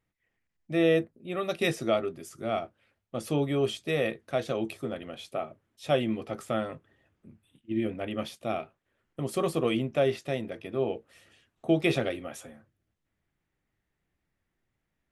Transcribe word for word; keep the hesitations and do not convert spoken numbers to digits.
で、いろんなケースがあるんですが、まあ、創業して会社が大きくなりました。社員もたくさんいるようになりました。でもそろそろ引退したいんだけど、後継者がいません。